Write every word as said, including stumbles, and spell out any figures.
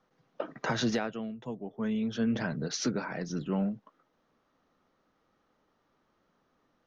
他是家中透过婚姻生产的四个孩子中